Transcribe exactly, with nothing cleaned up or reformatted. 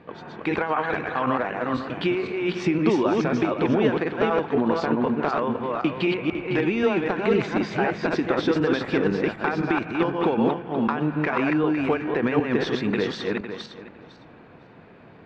que trabajan a honorarios, que sin duda se han visto muy afectados, como nos han contado, y que debido a esta crisis, a esta situación de emergencia, han visto cómo han caído fuertemente sus ingresos.